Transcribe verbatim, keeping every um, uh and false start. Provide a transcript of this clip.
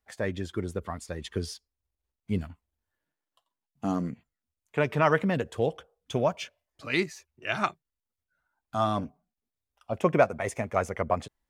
stage as good as the front stage because, you know. Um, can I can I recommend a talk to watch? Please, yeah. Um, I've talked about the Basecamp guys like a bunch of